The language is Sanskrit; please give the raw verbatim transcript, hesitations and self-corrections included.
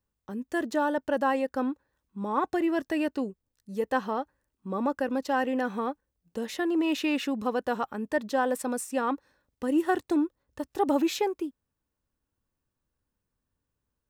अन्तर्जालप्रदायकं मा परिवर्तयतु, यतः मम कर्मचारिणः दश निमेषेषु भवतः अन्तर्जालसमस्यां परिहर्तुं तत्र भविष्यन्ति।